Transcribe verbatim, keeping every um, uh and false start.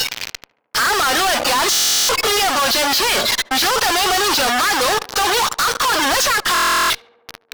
આ મારું અત્યાર પ્રિય ભોજન છે. જો તમે મને જમવા દો તો હું આખો દિવસ આ